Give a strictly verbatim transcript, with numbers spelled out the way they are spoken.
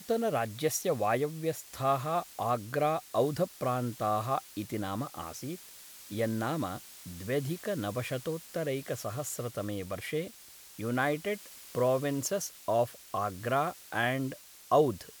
नूतनराज्यस्य वायव्यस्थाः आग्रा-औधप्रान्ताः इति नाम आसीत्, यन्नाम द्व्यधिकनवशतोत्तरैकसहस्रतमे वर्षे United प्रोविन्सेस् of Agra and Oudh